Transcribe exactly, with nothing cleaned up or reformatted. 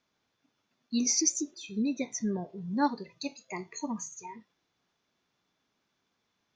Il se situe immédiatement au nord de la capitale provinciale.